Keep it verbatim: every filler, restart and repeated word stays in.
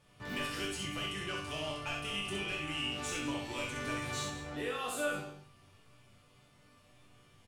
Mercredi vingt et une heures trente à Télétoon la nuit, seulement pour Adultère. Et awesome!